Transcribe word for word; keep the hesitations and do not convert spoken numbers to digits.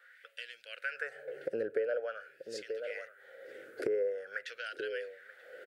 lo importante en el penal, bueno, en el penal, bueno, que me choca de atrás.